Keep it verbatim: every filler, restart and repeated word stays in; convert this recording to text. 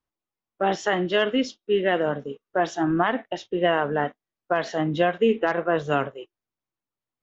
Per Sant Jordi, espiga d'ordi; per Sant Marc, espiga de blat; per Sant Jordi, garbes d'ordi.